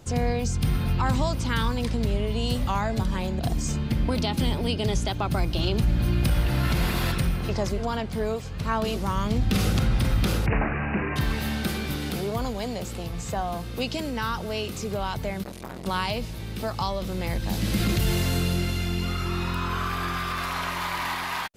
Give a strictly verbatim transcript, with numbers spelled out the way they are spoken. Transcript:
Our whole town and community are behind us. We're definitely going to step up our game because we want to prove how we wrong. We want to win this thing, so we cannot wait to go out there and perform live for all of America.